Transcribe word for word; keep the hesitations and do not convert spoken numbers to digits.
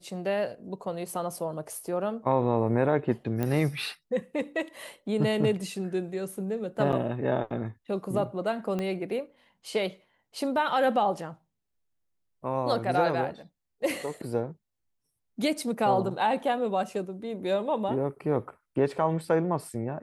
için de bu konuyu sana sormak istiyorum. Allah Allah, merak ettim ya, neymiş? Yine ne düşündün diyorsun değil mi? He, Tamam. yani. Çok uzatmadan konuya gireyim. Şey, şimdi ben araba alacağım. Buna Aa, güzel karar verdim. haber. Çok güzel. Geç mi kaldım, Tamam. erken mi başladım bilmiyorum ama Yok yok. Geç kalmış sayılmazsın ya.